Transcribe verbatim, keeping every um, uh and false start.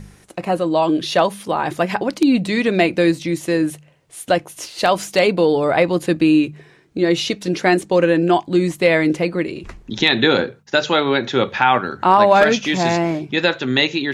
like has a long shelf life. Like, how, what do you do to make those juices like shelf stable or able to be, you know, shipped and transported and not lose their integrity? You can't do it. That's why we went to a powder. Oh, like fresh okay. juices, you have to make it yourself.